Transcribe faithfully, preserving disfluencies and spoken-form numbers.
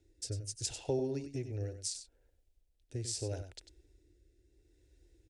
Since this holy ignorance, they slept.